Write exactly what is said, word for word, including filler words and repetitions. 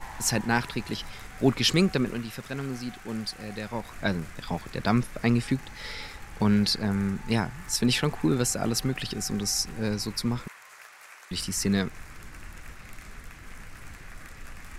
ist halt nachträglich rot geschminkt, damit man die Verbrennung sieht und äh, der Rauch, also der Rauch, der Dampf eingefügt. Und ähm, ja, das finde ich schon cool, was da alles möglich ist, um das äh, so zu machen. Die Szene